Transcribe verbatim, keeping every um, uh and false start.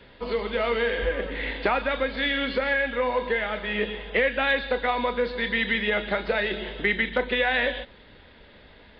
हो जावे। चाचा बशीर हुसैन रो के आदि एडा इस्तकामत इसकी बीबी दी अखां चाही। बीबी तकिया है